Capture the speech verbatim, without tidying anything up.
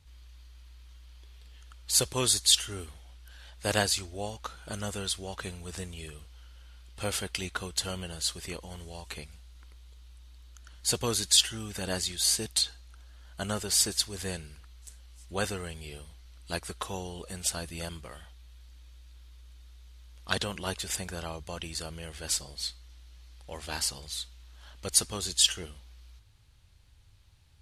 Suppose it's true that as you walk, another's walking within you, perfectly coterminous with your own walking. Suppose it's true that as you sit, another sits within, weathering you like the coal inside the ember. I don't like to think that our bodies are mere vessels, or vassals, but suppose it's true.